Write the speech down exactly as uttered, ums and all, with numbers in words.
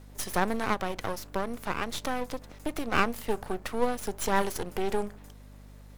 Zusammenarbeit aus Bonn veranstaltet mit dem Amt für Kultur, Soziales und Bildung